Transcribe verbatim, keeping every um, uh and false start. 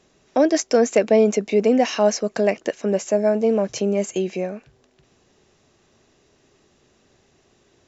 All the stones that went into building the house were collected from the surrounding mountainous area.